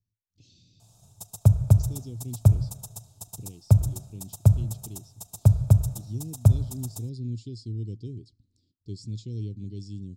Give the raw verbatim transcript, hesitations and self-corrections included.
Кстати, о френч-прессе. Пресс или френч, френч-прессе. Я даже не сразу научился его готовить. То есть сначала я в магазине